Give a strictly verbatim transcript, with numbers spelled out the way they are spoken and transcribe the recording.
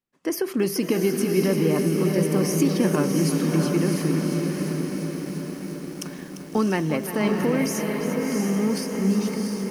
desto flüssiger wird sie wieder werden und desto sicherer wirst du dich wieder fühlen. Und mein letzter Impuls, du musst nicht